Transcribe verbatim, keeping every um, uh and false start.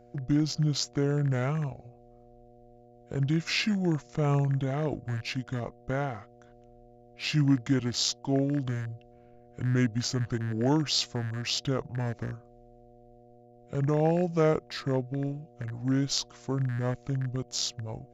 business there now. And if she were found out when she got back, she would get a scolding and maybe something worse from her stepmother. And all that trouble and risk for nothing but smoke.